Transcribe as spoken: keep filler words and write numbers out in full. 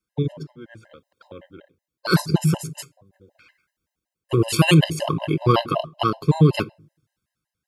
本当数日間変わるぐらい。でも、社員ですよね。なんか、あ、このじゃん。